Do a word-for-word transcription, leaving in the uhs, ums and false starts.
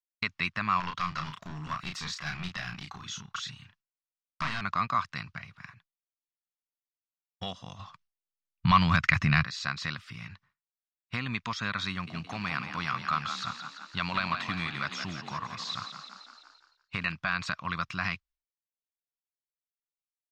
ettei tämä ollut antanut kuulua itsestään mitään ikuisuuksiin. Tai ainakaan kahteen päivään. Oho. Manu hetkähti nähdessään selfien. Helmi poseerasi jonkun komean pojan kanssa, ja molemmat hymyilivät suukorvissa. Heidän päänsä olivat lähe